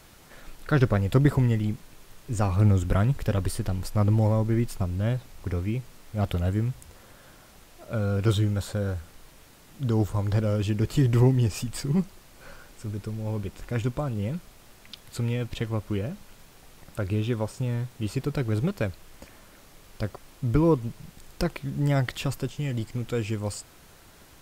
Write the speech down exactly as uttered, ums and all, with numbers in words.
Každopádně to bychom měli záhadnou zbraň, která by se tam snad mohla objevit, snad ne, kdo ví, já to nevím. E, dozvíme se, doufám teda, že do těch dvou měsíců, co by to mohlo být. Každopádně, co mě překvapuje, tak je, že vlastně, když si to tak vezmete, tak bylo tak nějak částečně líknuté, že vlastně